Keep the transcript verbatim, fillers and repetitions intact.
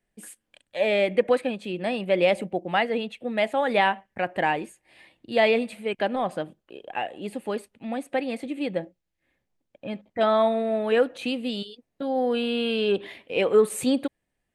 É, depois que a gente, né, envelhece um pouco mais, a gente começa a olhar pra trás e aí a gente fica, nossa, a- isso foi uma experiência de vida. Então, eu tive isso e eu, eu sinto.